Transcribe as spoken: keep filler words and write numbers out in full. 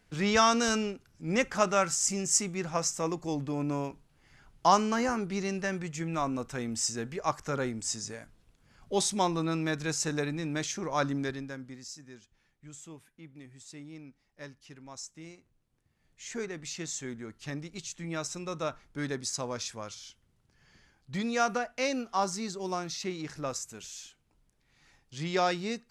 riyanın ne kadar sinsi bir hastalık olduğunu anlayan birinden bir cümle anlatayım size, bir aktarayım size. Osmanlı'nın medreselerinin meşhur alimlerinden birisidir Yusuf İbni Hüseyin el-Kirmasti. Şöyle bir şey söylüyor, kendi iç dünyasında da böyle bir savaş var. Dünyada en aziz olan şey ihlastır. Riyayı